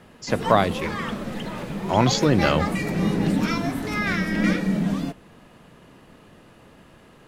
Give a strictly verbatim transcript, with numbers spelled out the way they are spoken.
surprise you? Honestly, no.